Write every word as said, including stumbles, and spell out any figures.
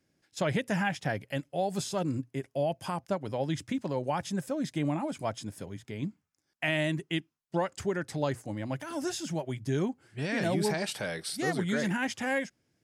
So I hit the hashtag, and all of a sudden, it all popped up with all these people that were watching the Phillies game when I was watching the Phillies game. And it brought Twitter to life for me. I'm like, oh, this is what we do. Yeah, you know, use hashtags. Yeah, Those we're using hashtags.